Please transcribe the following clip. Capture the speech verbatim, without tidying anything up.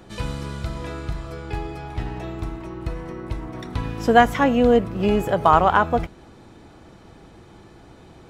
So that's how you would use a bottle applicator.